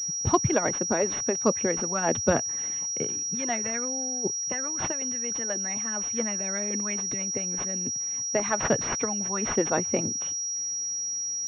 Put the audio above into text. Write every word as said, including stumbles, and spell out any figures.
popular, I suppose. I suppose popular is a word, but you know, they're all they're all so individual, and they have, you know, their own ways of doing things, and they have such strong voices, I think.